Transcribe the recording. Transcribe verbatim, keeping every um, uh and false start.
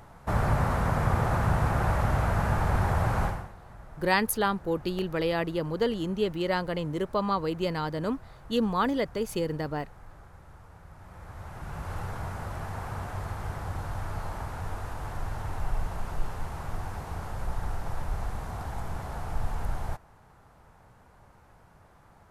Grand slam போட்டியில் விளையாடிய முதல் இந்திய வீராங்கனை நிருபமா வைத்தியநாதனும் இம்மாநிலத்தைச் சேர்ந்தவர்.